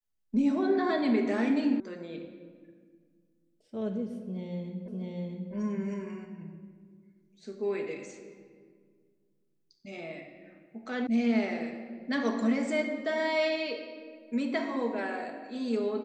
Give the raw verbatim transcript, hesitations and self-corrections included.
日本のアニメ大人気に。そうですね。ね。うんうんうん。すごいです。ねえ。他にねえ、なんかこれ絶対見た方がいいよ